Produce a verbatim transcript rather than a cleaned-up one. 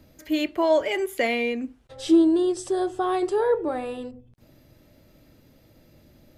people insane. She needs to find her brain.